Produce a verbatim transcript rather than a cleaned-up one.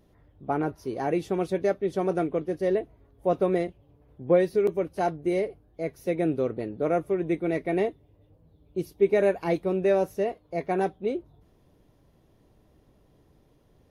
বানাচ্ছি। আর এই সমস্যাটি আপনি সমাধান করতে চাইলে প্রথমে ভয়েসের উপর চাপ দিয়ে এক সেকেন্ড ধরবেন। ধরার পরে দেখুন এখানে স্পিকারের আইকন দেওয়া আছে, এখানে আপনি